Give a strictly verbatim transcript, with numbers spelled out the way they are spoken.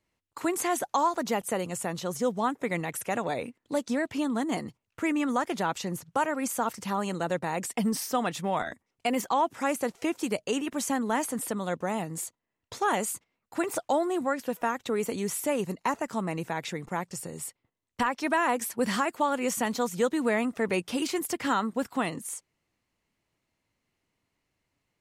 Quince has all the jet-setting essentials you'll want for your next getaway, like European linen, premium luggage options, buttery soft Italian leather bags, and so much more. And is all priced at fifty to eighty percent less than similar brands. Plus, Quince only works with factories that use safe and ethical manufacturing practices. Pack your bags with high-quality essentials you'll be wearing for vacations to come with Quince.